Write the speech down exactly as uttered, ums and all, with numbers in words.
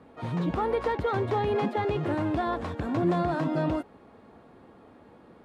Chikonde cha choncho ine chanikanga amuna wanga